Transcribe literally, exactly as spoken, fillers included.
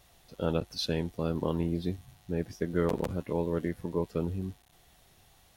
And at the same time uneasy, maybe the girl had already forgotten him.